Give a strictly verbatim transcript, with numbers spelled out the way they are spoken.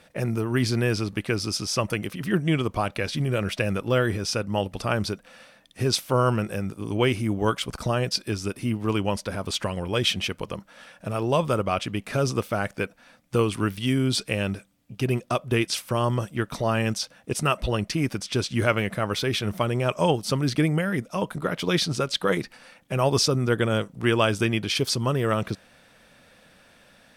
And the reason is, is because this is something, if, if you're new to the podcast, you need to understand that Larry has said multiple times that his firm and, and the way he works with clients is that he really wants to have a strong relationship with them. And I love that about you because of the fact that those reviews and getting updates from your clients, it's not pulling teeth. It's just you having a conversation and finding out, oh, somebody's getting married. Oh, congratulations. That's great. And all of a sudden they're going to realize they need to shift some money around because